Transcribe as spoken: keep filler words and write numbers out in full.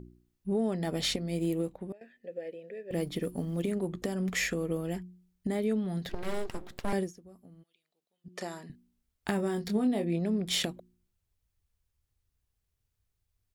Boona bashemereirwe kuba nibarinda ebiragiro omu muringo gutarimu kushoroora nari omuntu naaza kutwarizibwa omu muringo gw'omutaano. Abantu boona biine omugisha